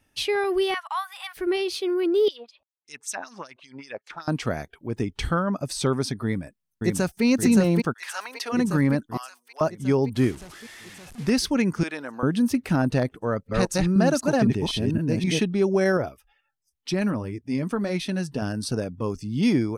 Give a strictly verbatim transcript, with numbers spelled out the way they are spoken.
Sure, we have all the information we need. It sounds like you need a contract with a term of service agreement. It's a fancy name for coming to an agreement on what you'll do. This would include an emergency contact or a pet's medical condition that you should be aware of. Generally, the information is done so that both you